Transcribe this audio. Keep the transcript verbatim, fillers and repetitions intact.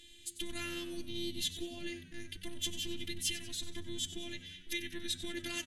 Sto ramo di, di scuole, eh, che parlano solo di pensiero, ma sono proprio scuole, vere e proprie scuole pratiche.